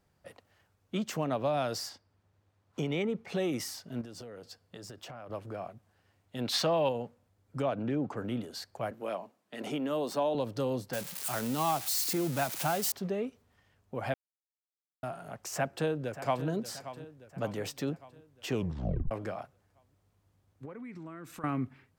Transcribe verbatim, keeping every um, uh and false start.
Each one of us, in any place in this earth, is a child of God. And so God knew Cornelius quite well. And he knows all of those that are not still baptized today or have uh, accepted the covenants, but they're still children of God. What do we learn from